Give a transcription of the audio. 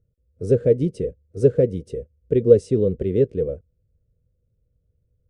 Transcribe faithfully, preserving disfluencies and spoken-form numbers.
«Заходите, заходите», — пригласил он приветливо.